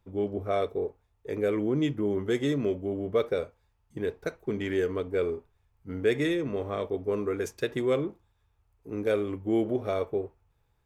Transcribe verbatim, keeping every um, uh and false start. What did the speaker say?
goobu haako e ngal woni dow mbege mo goobu baka ina takkondiri e maggal mbege mo haako gonɗo les tatiwal ngal goobu haako